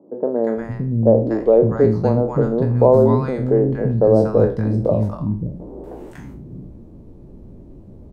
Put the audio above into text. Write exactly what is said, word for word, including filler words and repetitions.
recommend that you right-click one of the new follower linkers and select as default.